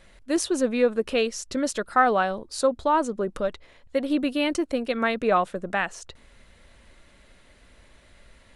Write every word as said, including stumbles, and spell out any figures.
This was a view of the case, to Mister Carlyle, so plausibly put that he began to think it might be all for the best.